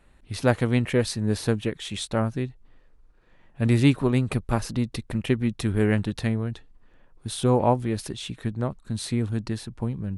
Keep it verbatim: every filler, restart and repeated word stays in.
his lack of interest in the subject she started, and his equal incapacity to contribute to her entertainment was so obvious that she could not conceal her disappointment.